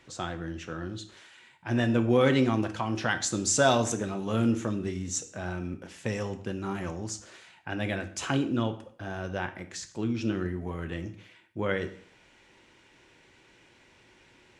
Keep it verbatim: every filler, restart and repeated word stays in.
cyber insurance. And then the wording on the contracts themselves are going to learn from these um, failed denials, and they're going to tighten up uh, that exclusionary wording where it